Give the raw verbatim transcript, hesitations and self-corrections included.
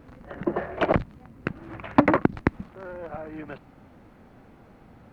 Uh, how you, Mister